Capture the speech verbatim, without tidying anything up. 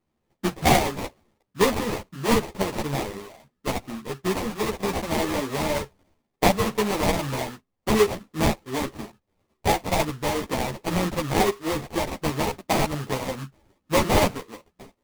Because this is this person area, Jackie. If this is this person area where everything around them is not working. That's how the boat was. And then tonight was just the rock bottom going, regardless.